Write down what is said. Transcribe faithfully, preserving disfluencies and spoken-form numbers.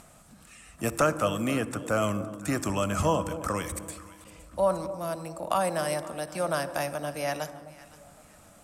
Ja taitaa olla niin, että tämä on tietynlainen haaveprojekti. On. Mä oon niin kuin aina ajatellut, että jonain päivänä vielä